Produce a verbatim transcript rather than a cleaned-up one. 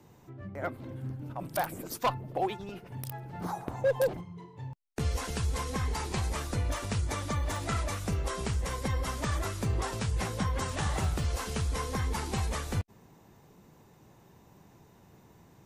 Damn, I'm fast as fuck, boy.